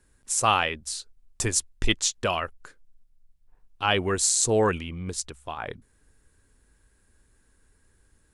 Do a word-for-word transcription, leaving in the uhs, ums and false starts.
Sides, 'tis pitch dark. I were sorely mystified.